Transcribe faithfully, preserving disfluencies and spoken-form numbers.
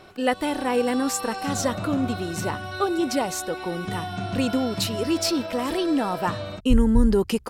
La terra è la nostra casa condivisa. Ogni gesto conta. Riduci, ricicla, rinnova. In un mondo che